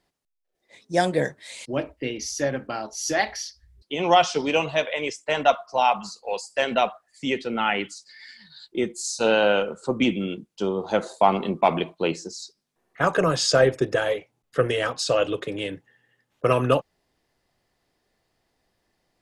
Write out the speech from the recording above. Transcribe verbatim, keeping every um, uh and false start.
Younger. What they said about sex? In Russia, we don't have any stand-up clubs or stand-up theater nights. It's uh, forbidden to have fun in public places. How can I save the day from the outside looking in when I'm not